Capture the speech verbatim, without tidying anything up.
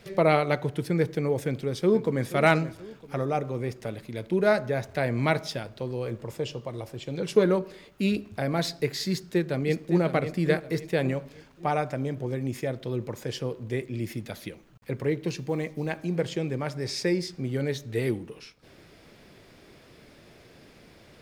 Para la construcción de este nuevo centro de salud comenzarán a lo largo de esta legislatura, ya está en marcha todo el proceso para la cesión del suelo y además existe también una partida este año para también poder iniciar todo el proceso de licitación. El proyecto supone una inversión de más de seis millones de euros.